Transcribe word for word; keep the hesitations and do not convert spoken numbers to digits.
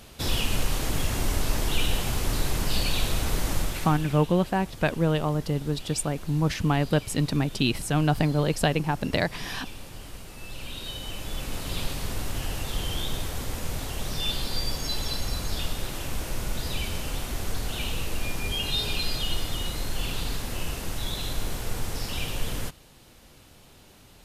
fun vocal effect, but really all it did was just like mush my lips into my teeth, so nothing really exciting happened there.